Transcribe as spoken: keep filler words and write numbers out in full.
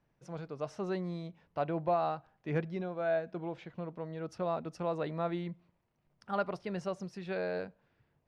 Samozřejmě to zasazení, ta doba, ty hrdinové, to bylo všechno pro mě docela, docela zajímavý. Ale prostě myslel jsem si, že